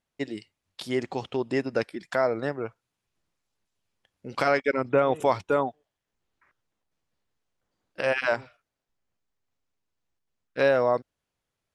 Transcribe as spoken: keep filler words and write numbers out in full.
Ele, que ele cortou o dedo daquele cara, lembra? Um cara grandão, fortão. É, é, o